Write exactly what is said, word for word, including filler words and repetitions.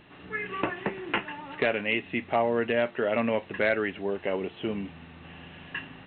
It's got an A C power adapter. I don't know if the batteries work. I would assume